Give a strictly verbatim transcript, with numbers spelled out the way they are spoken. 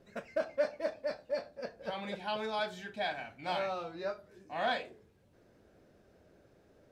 How many how many lives does your cat have? Nine. Uh, yep. All right.